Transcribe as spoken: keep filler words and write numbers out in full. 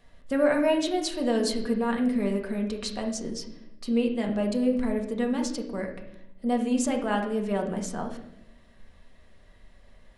There were arrangements for those who could not incur the current expenses, to meet them by doing part of the domestic work, and of these I gladly availed myself.